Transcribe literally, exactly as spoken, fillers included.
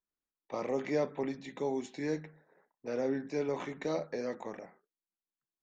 Parrokia politiko guztiek darabilte logika hedakorra.